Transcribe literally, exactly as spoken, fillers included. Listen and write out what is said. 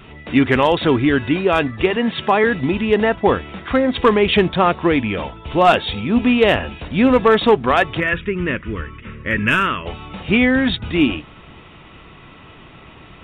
You can also hear Dee on Get Inspired Media Network, Transformation Talk Radio, plus U B N, Universal Broadcasting Network. And now, here's Dee.